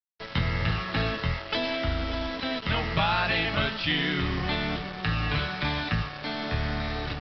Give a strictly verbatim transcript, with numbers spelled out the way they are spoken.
Nobody but you.